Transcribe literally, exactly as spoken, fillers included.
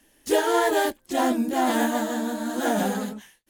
Da da da da.